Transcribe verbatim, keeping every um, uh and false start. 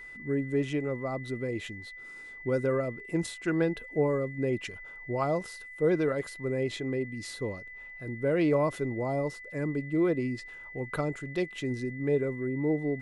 revision of observations, whether of instrument or of nature, whilst further explanation may be sought, and very often whilst ambiguities or contradictions admit of removal